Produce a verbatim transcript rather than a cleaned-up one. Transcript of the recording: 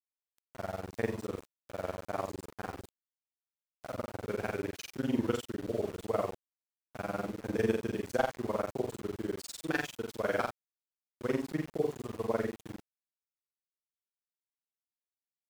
uh, tens of uh, thousands of pounds. Uh, it had an extreme risk reward as well. Um, and then it did exactly what I thought it would do. It smashed its way up, went three quarters of the way to